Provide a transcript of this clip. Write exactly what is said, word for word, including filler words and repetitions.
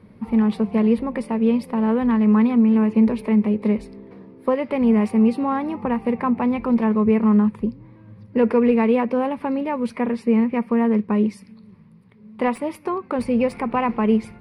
nacionalsocialismo que se había instalado en Alemania en mil novecientos treinta y tres. Fue detenida ese mismo año por hacer campaña contra el gobierno nazi, lo que obligaría a toda la familia a buscar residencia fuera del país. Tras esto, consiguió escapar a París,